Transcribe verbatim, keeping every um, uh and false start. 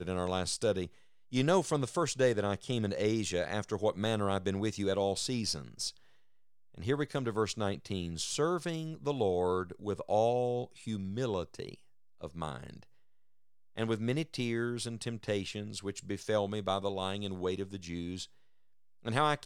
in our last study, "You know from the first day that I came into Asia, after what manner I've been with you at all seasons." And here we come to verse nineteen, "serving the Lord with all humility of mind, and with many tears and temptations which befell me by the lying in wait of the Jews, and how I